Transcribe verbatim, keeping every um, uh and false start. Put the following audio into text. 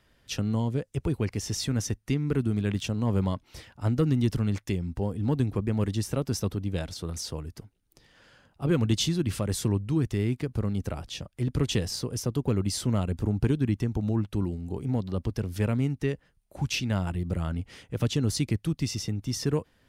duemiladiciannove e poi qualche sessione a settembre duemiladiciannove, ma andando indietro nel tempo, il modo in cui abbiamo registrato è stato diverso dal solito. Abbiamo deciso di fare solo due take per ogni traccia e il processo è stato quello di suonare per un periodo di tempo molto lungo, in modo da poter veramente cucinare i brani e facendo sì che tutti si sentissero